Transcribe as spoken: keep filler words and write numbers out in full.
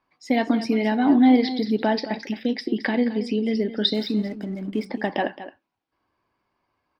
Se la considerava una dels principals artífexs i cares visibles del procés independentista català.